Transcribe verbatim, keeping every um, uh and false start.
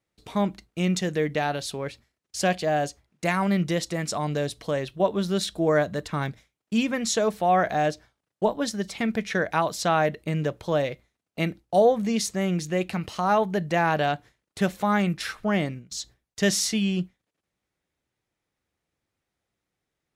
pumped into their data source, such as down and distance on those plays, what was the score at the time, even so far as what was the temperature outside in the play. And all of these things, they compiled the data to find trends, to see